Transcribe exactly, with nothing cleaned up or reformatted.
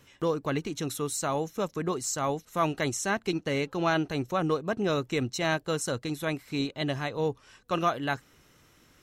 Đội quản lý thị trường số sáu phối hợp với đội sáu Phòng Cảnh sát Kinh tế Công an thành phố Hà Nội bất ngờ kiểm tra cơ sở kinh doanh khí N hai O, còn gọi là